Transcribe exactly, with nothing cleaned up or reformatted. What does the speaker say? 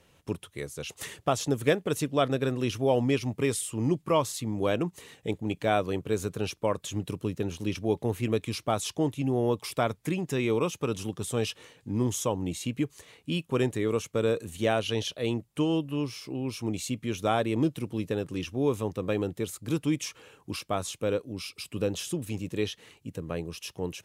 portuguesas. Passos navegante para circular na Grande Lisboa ao mesmo preço no próximo ano. Em comunicado, a empresa de Transportes Metropolitanos de Lisboa confirma que os passos continuam a custar trinta euros para deslocações num só município e quarenta euros para viagens em todos os municípios da área metropolitana de Lisboa. Vão também manter-se gratuitos os passos para os estudantes sub vinte e três e também os descontos